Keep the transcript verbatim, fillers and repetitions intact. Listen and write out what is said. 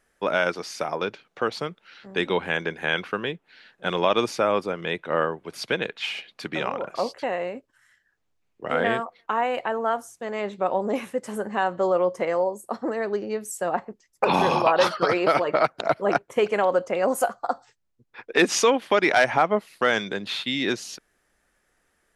as a salad person. They go Mm. hand in hand for me. And a lot of the salads I make are with spinach, to be Oh, honest. okay. You Right? know, I I love spinach, but only if it doesn't have the little tails on their leaves. So I have to go through a lot of grief, like Oh. like taking all the tails off. It's so funny. I have a friend and she is